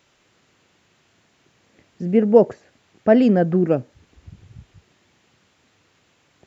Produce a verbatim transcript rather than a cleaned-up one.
sberbox полина дура